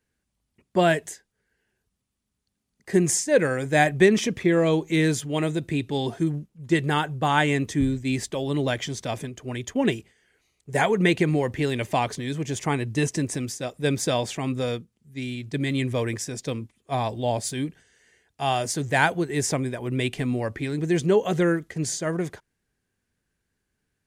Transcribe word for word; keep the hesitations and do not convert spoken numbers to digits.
But consider that Ben Shapiro is one of the people who did not buy into the stolen election stuff in twenty twenty. That would make him more appealing to Fox News, which is trying to distance himself, themselves from the, the Dominion voting system uh, lawsuit. Uh, so that would, is something that would make him more appealing. But there's no other conservative